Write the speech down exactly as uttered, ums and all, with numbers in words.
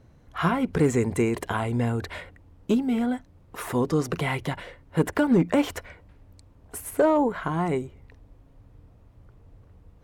Hij presenteert iMode. E-mailen, foto's bekijken. Het kan nu echt. So high.